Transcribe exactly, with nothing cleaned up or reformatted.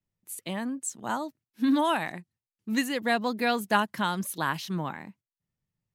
and, well, more. Visit rebelgirls.com slash more.